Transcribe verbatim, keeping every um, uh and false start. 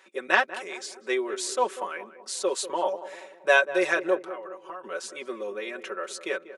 In that case, they were so fine, so small, that they had no power to harm us even though they entered our skin.